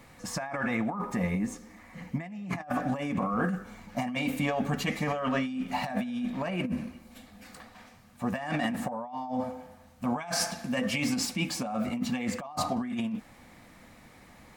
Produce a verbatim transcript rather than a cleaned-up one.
Saturday workdays, many have labored and may feel particularly heavy laden. For them and for all, the rest that Jesus speaks of in today's gospel reading